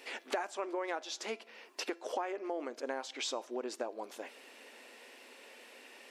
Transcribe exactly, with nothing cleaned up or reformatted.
That's what I'm going out. Just take, take a quiet moment and ask yourself, what is that one thing?